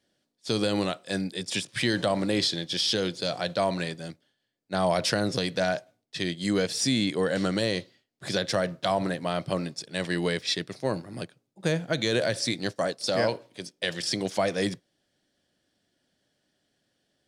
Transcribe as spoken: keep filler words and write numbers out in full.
So then when I, and it's just pure domination. It just shows that I dominated them. Now I translate that to U F C or M M A because I try to dominate my opponents in every way, shape, or form. I'm like, okay, I get it. I see it in your fight style because yeah. every single fight they